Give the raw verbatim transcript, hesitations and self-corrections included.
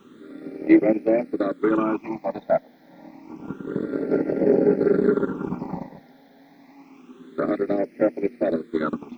He went off without realizing what had happened. The hunter now carefully follows the animals.